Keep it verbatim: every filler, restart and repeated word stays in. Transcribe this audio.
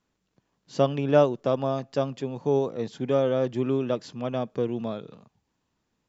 Sang Nila Utama Chan Chang How and Sundarajulu Lakshmana Perumal